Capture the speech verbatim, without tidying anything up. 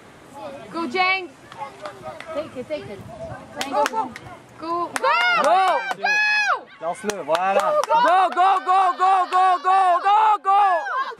Go, Jane. Take it, take it. Go, go. Go, go. Go. Go. Lance-le, voilà. Go, go, go, go, go, go, go, go.